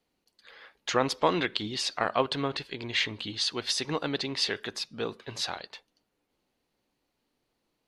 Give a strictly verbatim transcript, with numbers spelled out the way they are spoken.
Transponder keys are automotive ignition keys with signal-emitting circuits built inside.